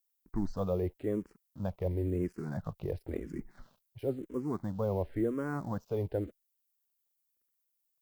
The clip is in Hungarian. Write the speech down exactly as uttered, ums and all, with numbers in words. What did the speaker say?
plusz adalékként nekem, mint nézőnek, aki ezt nézi. És az, az volt még bajom a filmmel, hogy szerintem